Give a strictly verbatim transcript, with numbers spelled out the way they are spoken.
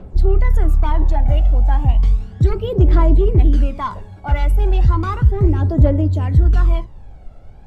छोटा सा spark generate होता है जो कि दिखाई भी नहीं देता और ऐसे में हमारा फोन ना तो जल्दी चार्ज होता है